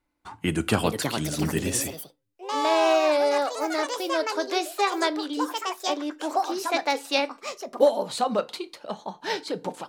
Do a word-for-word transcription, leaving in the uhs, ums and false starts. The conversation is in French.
Et de carottes, et de carottes qu'ils ont délaissées. Mais on a pris notre dessert, Mamie Lise. Elle est pour qui, cette assiette? Oh, ça, ma petite, oh, c'est pour faire